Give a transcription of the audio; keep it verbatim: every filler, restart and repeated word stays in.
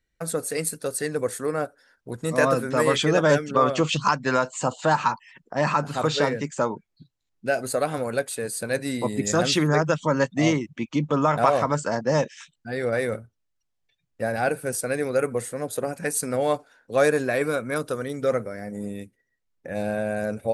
خمسة وتسعين ستة وتسعين لبرشلونه و2 اه ده تلاتة في المية برشلونة كده، بقت فاهم اللي ما هو بتشوفش حد دلوقتي، سفاحة، اي حد تخش عليه حرفيا. تكسبه. لا بصراحه ما اقولكش السنه ما دي بتكسبش هانز فليك. بالهدف ولا اه. اتنين، بتجيب بالاربع اه. خمس اهداف. ايوه ايوه. يعني عارف السنه دي مدرب برشلونه بصراحه تحس ان هو غير اللعيبه مية وتمانين درجه يعني. آه